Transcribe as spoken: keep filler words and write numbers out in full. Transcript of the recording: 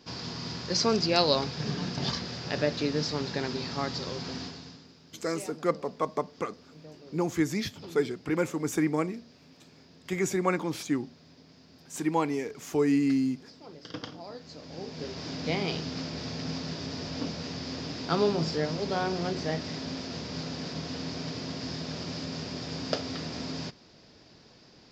This one's yellow. I bet you this one's gonna be hard to open. Distância. Não fez isto, ou seja, primeiro foi uma cerimónia. O que é que a cerimónia consistiu? A cerimónia foi... This one is hard to open. Dang. I'm almost there. Hold on one sec.